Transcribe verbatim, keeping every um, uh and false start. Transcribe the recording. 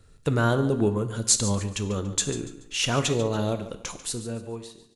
The man and the woman had started to run too, shouting aloud at the tops of their voices.